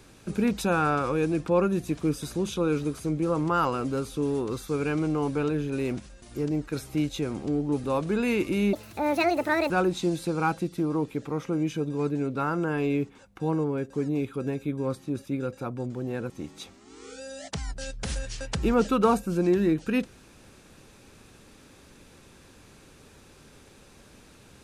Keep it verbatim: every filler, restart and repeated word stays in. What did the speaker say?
Priča o jednoj porodici koju su slušali još dok sam bila mala, da su svojevremeno obeležili jednim krstićem u uglu dobili i želi da provere da li će im se vratiti u ruke. Prošlo je više od godinu dana i ponovo je kod njih od nekih gostiju stigla ta bombonjera tića. Ima tu dosta zanimljivih priča.